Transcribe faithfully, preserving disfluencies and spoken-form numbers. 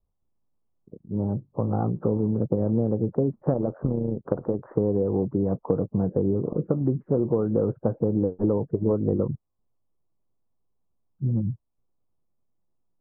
मैं आपको नाम तो भी मेरे को याद नहीं, लेकिन कई अच्छा लक्ष्मी करके एक शेर है, वो भी आपको रखना चाहिए। वो सब डिजिटल गोल्ड है, उसका शेर ले लो, की गोल्ड ले लो। हम्म।